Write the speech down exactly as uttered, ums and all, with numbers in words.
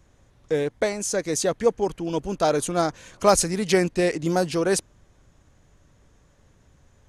eh, pensa che sia più opportuno puntare su una classe dirigente di maggiore esperienza